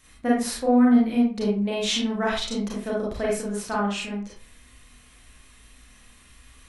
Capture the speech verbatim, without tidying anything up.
Then scorn and indignation rushed in to fill the place of astonishment.